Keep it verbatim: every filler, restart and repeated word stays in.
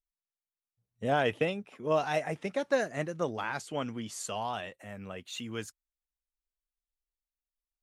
Yeah, I think well, I I think at the end of the last one we saw it and, like, she was